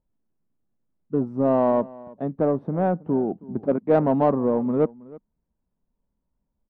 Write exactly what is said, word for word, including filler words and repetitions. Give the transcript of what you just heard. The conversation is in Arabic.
بالظبط، انت لو سمعته بترجمة مرة ومن غير